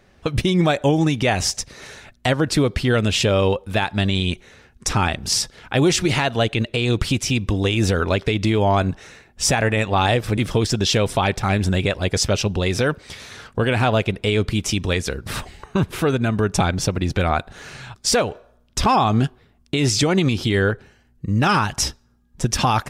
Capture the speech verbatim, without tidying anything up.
being my only guest ever to appear on the show that many times. I wish we had like an A O P T blazer like they do on Saturday Night Live when you've hosted the show five times and they get like a special blazer. We're going to have like an A O P T blazer for the number of times somebody's been on. So Tom is joining me here not to talk